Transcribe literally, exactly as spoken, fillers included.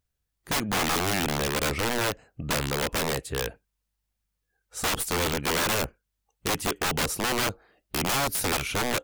как более умное выражение данного понятия. Собственно говоря, эти оба слова имеют совершенно